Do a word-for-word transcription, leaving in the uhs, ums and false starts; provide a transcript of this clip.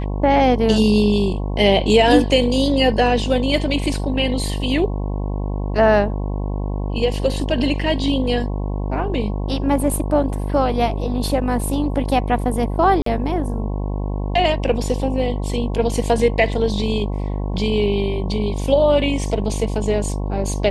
Sério? E, é, e a E, anteninha da Joaninha também fiz com menos fio ah, e aí ficou super delicadinha, sabe? e- mas esse ponto folha, ele chama assim porque é pra fazer folha mesmo? É, pra você fazer, sim, pra você fazer pétalas de, de, de flores, pra você fazer as, as